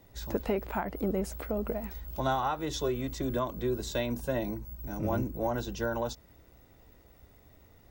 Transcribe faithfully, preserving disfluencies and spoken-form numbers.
to take part in this program. Well, now, obviously, you two don't do the same thing. Now, mm-hmm. one, one is a journalist.